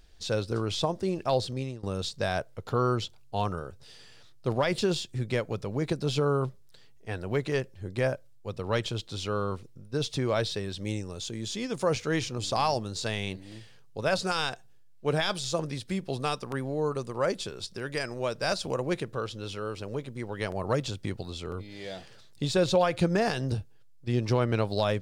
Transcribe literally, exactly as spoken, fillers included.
It says there is something else meaningless that occurs on earth. The righteous who get what the wicked deserve, and the wicked who get what the righteous deserve. This too, I say, is meaningless. So you see the frustration of Solomon saying, mm-hmm. well, that's not what happens to some of these people is not the reward of the righteous. They're getting what, that's what a wicked person deserves, and wicked people are getting what righteous people deserve. Yeah. He says, so I commend the enjoyment of life